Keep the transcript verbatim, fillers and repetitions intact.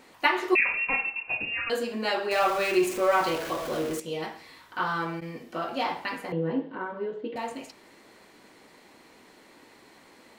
Thank you for us, even though we are really sporadic uploaders here. Um, but yeah, thanks anyway. Uh, we will see you guys next time.